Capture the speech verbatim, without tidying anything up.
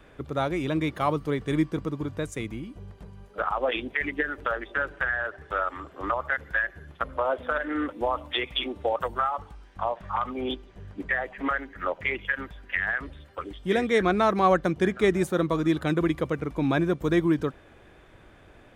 இருப்பதாக இலங்கை காவல்துறை தெரிவித்திருப்பது குறித்த செய்தி. Our intelligence services has um, noted that the person was taking photographs of army detachment locations, camps. இலங்கை மன்னார் மாவட்டம் திருக்கேதீஸ்வரம் பகுதியில் கண்டுபிடிக்கப்பட்டிருக்கும் மனித புதைகுழி